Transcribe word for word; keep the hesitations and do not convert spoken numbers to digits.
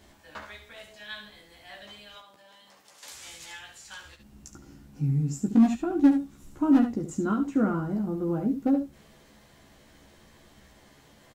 The brick red done and the ebony all done, and now it's time to... Here's the finished project. Product. It's not dry all the way, but